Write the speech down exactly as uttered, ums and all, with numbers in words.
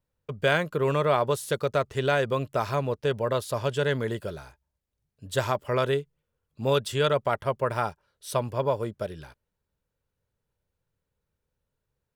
Bank ଋଣର ଆବଶ୍ୟକତା ଥିଲା ଏବଂ ତାହା ମୋତେ ବଡ଼ ସହଜରେ ମିଳିଗଲା । ଯାହା ଫଳରେ ମୋ ଝିଅର ପାଠପଢ଼ା ସମ୍ଭବ ହୋଇପାରିଲା ।